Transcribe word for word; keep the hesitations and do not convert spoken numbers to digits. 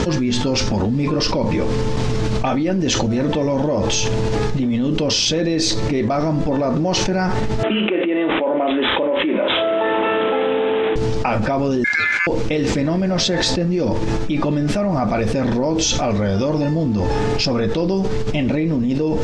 vistos por un microscopio. Habían descubierto los rods, diminutos seres que vagan por la atmósfera y que tienen formas desconocidas. Al cabo del tiempo, el fenómeno se extendió y comenzaron a aparecer rods alrededor del mundo, sobre todo en Reino Unido